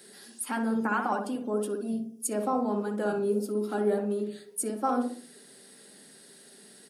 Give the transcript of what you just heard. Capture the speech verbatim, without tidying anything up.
才能打倒帝国主义，解放我们的民族和人民，解放